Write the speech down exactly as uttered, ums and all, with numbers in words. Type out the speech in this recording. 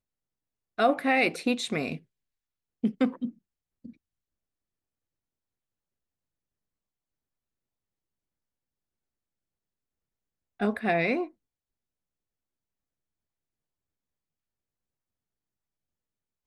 Okay, teach me. Okay.